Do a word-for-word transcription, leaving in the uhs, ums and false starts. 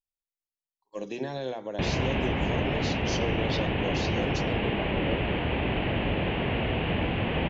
Coordina l'elaboració d'informes sobre les actuacions del Departament.